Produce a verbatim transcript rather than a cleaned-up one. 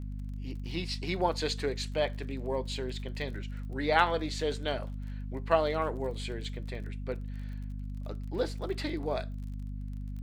he, he, he wants us to expect to be World Series contenders. Reality says no. We probably aren't World Series contenders. But uh, let's, let me tell you what.